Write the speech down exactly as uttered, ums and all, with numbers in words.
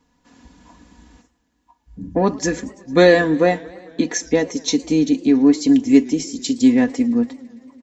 отзыв бэ эм вэ икс пять четыре и восемь две тысячи девятый год